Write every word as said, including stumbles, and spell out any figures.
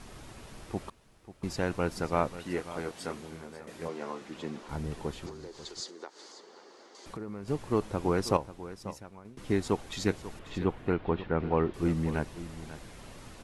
북미사일 발사가 비핵화 협상 국면에 영향을 주진 않을 것이고 내다졌습니다. 그러면서 그렇다고 해서 이 상황이 계속 지속, 지속될 것이란 걸 의미하지